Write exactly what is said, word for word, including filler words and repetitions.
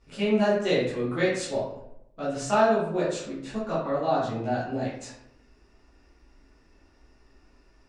We came that day to a great swamp, by the side of which we took up our lodging that night.